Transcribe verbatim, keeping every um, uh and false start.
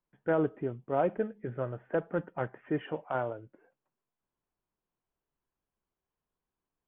The municipality of Brighton is on a separate artificial island.